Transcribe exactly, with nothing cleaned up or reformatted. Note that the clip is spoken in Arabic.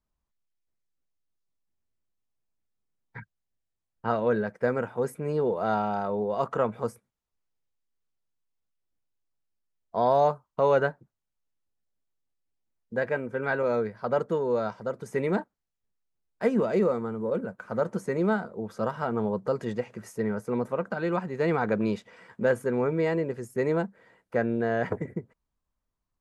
هقول لك تامر حسني و... آه، واكرم حسني. اه هو ده. ده كان فيلم حلو قوي، حضرته حضرته السينما. ايوه ايوه، ما انا بقول لك حضرته السينما، وبصراحه انا ما بطلتش ضحك في السينما، بس لما اتفرجت عليه لوحدي تاني ما عجبنيش. بس المهم يعني ان في السينما كان